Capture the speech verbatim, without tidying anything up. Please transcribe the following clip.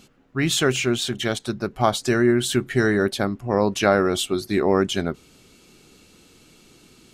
Researchers suggested the posterior superior temporal gyrus was the origin of